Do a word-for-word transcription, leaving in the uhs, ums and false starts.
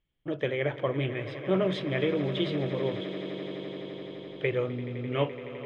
No te alegrás por mí, me dice. No, no, sí, me alegro muchísimo por vos. Pero no